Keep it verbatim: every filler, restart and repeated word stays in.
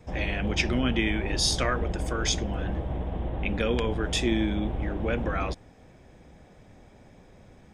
And what you're going to do is start with the first one and go over to your web browser.